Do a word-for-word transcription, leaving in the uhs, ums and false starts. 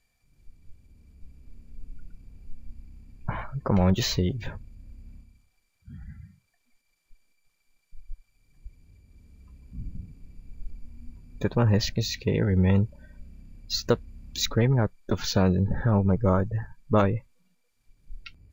Command save. That one is scary, man. Stop screaming out of sudden. Oh my god. Bye.